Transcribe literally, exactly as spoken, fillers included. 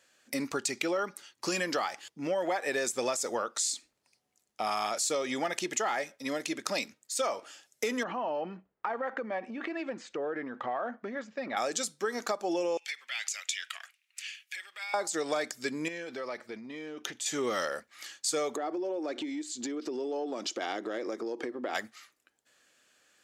In particular, clean and dry. The more wet it is, the less it works. Uh, so you want to keep it dry and you want to keep it clean. So in your home, I recommend, you can even store it in your car, but here's the thing, Allie, just bring a couple little paper bags out to your car. Paper bags are like the new, they're like the new couture. So grab a little, like you used to do with a little old lunch bag, right? Like a little paper bag.